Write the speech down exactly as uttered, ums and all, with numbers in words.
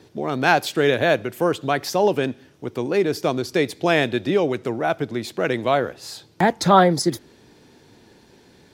More on that straight ahead. But first, Mike Sullivan with the latest on the state's plan to deal with the rapidly spreading virus. At times, it